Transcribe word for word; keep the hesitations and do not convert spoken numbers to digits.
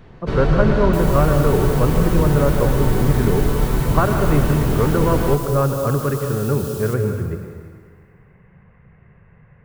ప్రధానిగా ఉన్న కాలంలో పంతొమ్మిది వందల తొంభై ఎనిమిదిలో భారతదేశం రెండవ పోఖ్రాన్ అణు పరీక్షలను నిర్వహించింది.